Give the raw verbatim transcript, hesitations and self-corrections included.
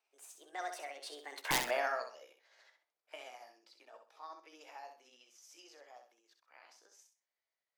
military achievements primarily. And, you know, Pompey had these, Caesar had these, Crassus